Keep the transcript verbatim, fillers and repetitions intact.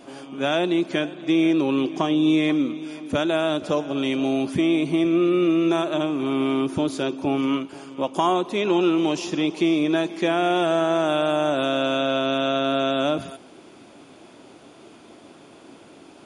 ذلك الدين القيم فلا تظلموا فيهن أنفسكم وقاتلوا المشركين كافة